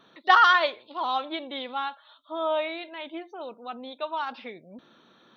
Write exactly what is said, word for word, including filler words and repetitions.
ได้ พร้อมยินดีมาก เฮ้ย ในที่สุดวันนี้ก็มาถึง